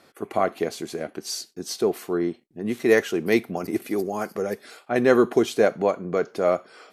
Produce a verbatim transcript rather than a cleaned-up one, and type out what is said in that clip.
for Podcasters app. It's it's still free, and you could actually make money if you want, but I, I never pushed that button. But uh,